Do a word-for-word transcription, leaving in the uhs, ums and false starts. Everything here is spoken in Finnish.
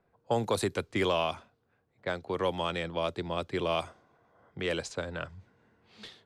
onko sitä tilaa, ikään kuin romaanien vaatimaa tilaa mielessä enää?